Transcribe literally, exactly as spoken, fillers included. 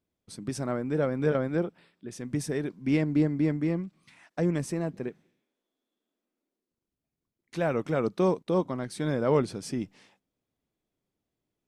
Los empiezan a vender, a vender, a vender, les empieza a ir bien, bien, bien, bien. Hay una escena... tre- Claro, claro, todo, todo con acciones de la bolsa, sí.